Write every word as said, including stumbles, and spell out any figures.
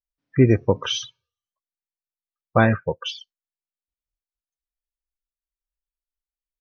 Firefox, Firefox